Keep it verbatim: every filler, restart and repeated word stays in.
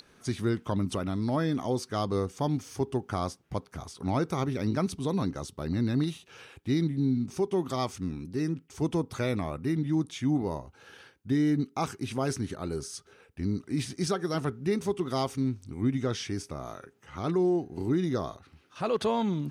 Herzlich willkommen zu einer neuen Ausgabe vom Fotocast Podcast. Und heute habe ich einen ganz besonderen Gast bei mir, nämlich den Fotografen, den Fototrainer, den YouTuber, den, ach, ich weiß nicht alles, den, ich, ich sage jetzt einfach den Fotografen Rüdiger Scheestag. Hallo Rüdiger. Hallo Tom,